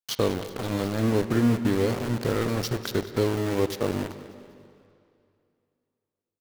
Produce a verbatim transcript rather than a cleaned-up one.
En la llengua primitiva encara no s'accepta universalment.